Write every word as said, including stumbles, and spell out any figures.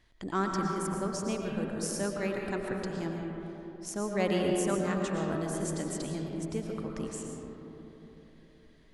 An aunt in his close neighborhood was so great a comfort to him, so ready and so natural an assistance to him in his difficulties.